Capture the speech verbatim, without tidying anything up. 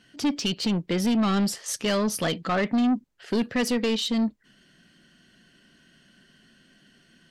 to teaching busy moms skills like gardening, food preservation,